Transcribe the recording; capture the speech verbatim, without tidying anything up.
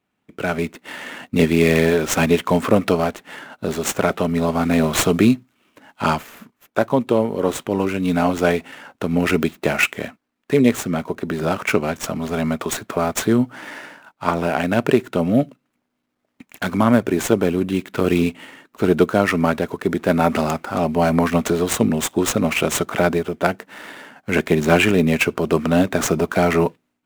pripraviť, nevie sa hneď konfrontovať so stratou milovanej osoby a v, v takomto rozpoložení naozaj to môže byť ťažké. Tým nechcem ako keby zľahčovať samozrejme tú situáciu, ale aj napriek tomu, ak máme pri sebe ľudí, ktorí, ktorí dokážu mať ako keby ten nadhľad, alebo aj možno cez osobnú skúsenosť, častokrát je to tak, že keď zažili niečo podobné, tak sa dokážu